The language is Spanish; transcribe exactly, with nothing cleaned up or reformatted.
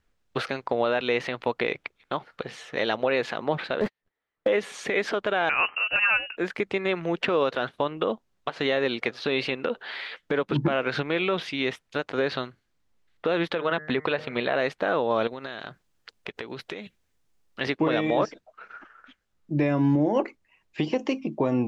buscan como darle ese enfoque de que, no, pues el amor es amor, ¿sabes? Es, es otra, es que tiene mucho trasfondo, más allá del que te estoy diciendo, pero pues Ujú. para resumirlo, sí es, trata de eso. ¿Tú has visto alguna película similar a esta o alguna que te guste? Así como de amor. Pues de amor, fíjate que cuando